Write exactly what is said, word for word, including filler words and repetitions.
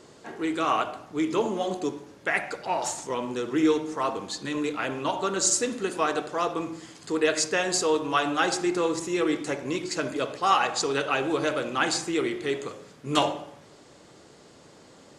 regard, we don't want to back off from the real problems. Namely, I'm not going to simplify the problem to the extent so my nice little theory technique can be applied so that I will have a nice theory paper. No.